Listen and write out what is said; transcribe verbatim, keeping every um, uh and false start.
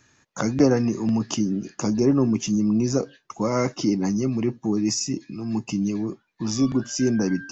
Kagere ni umukinnyi mwiza twakinanye muri Police, ni umukinnyi uzi gutsinda ibitego.